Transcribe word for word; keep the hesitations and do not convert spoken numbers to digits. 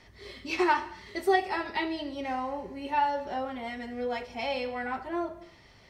Yeah, it's like, um, I mean, you know, we have O and M and we're like, hey, we're not gonna